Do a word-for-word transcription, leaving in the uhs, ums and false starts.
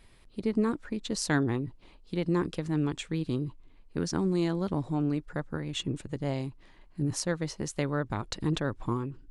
He did not preach a sermon. He did not give them much reading. It was only a little homely preparation for the day and the services they were about to enter upon.